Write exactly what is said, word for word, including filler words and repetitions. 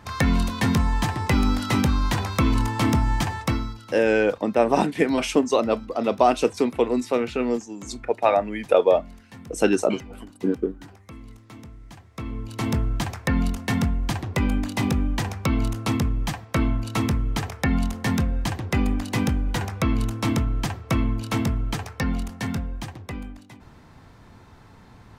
Äh, und dann waren wir immer schon so an der, an der Bahnstation von uns, waren wir schon immer so super paranoid, aber das hat jetzt alles mal funktioniert.